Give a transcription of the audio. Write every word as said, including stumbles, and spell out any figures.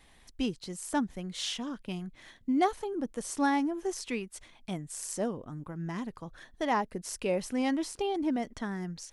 Speech is something shocking, nothing but the slang of the streets, and so ungrammatical that I could scarcely understand him at times.